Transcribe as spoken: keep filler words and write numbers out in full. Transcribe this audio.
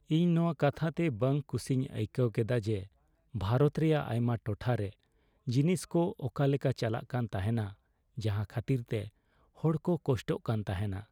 ᱤᱧ ᱱᱚᱶᱟ ᱠᱟᱛᱷᱟᱛᱮ ᱵᱟᱝ ᱠᱩᱥᱤᱧ ᱟᱹᱭᱠᱟᱹᱣ ᱠᱮᱫᱟ ᱡᱮ ᱵᱷᱟᱨᱚᱛ ᱨᱮᱭᱟᱜ ᱟᱭᱢᱟ ᱴᱚᱴᱷᱟᱨᱮ ᱡᱤᱱᱤᱥ ᱠᱚ ᱚᱠᱟ ᱞᱮᱠᱟ ᱪᱟᱞᱟᱜ ᱠᱟᱱ ᱛᱟᱦᱮᱱᱟ ᱡᱟᱦᱟᱸ ᱠᱷᱟᱹᱛᱤᱨᱛᱮ ᱦᱚᱲ ᱠᱚ ᱠᱚᱥᱴᱚᱜ ᱠᱟᱱ ᱛᱟᱦᱮᱱᱟ ᱾